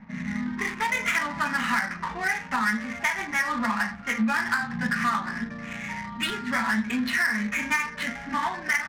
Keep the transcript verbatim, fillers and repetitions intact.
The seven petals on the harp correspond to seven metal rods that run up the column. These rods, in turn, connect to small metal